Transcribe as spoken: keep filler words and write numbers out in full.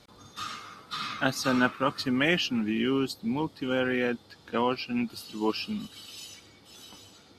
As an approximation we used multivariate Gaussian distribution.